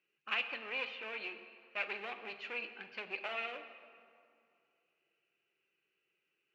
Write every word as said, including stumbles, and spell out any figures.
I can reassure you that we won't retreat until the oil